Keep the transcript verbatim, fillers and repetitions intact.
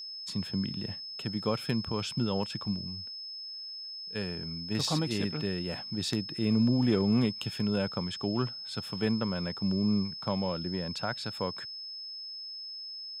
sin familie, kan vi godt finde på at smide over til kommunen. Øh, hvis, et, øh, ja, hvis et, en umulig unge ikke kan finde ud af at komme i skole, så forventer man, at kommunen kommer og leverer en taxa for at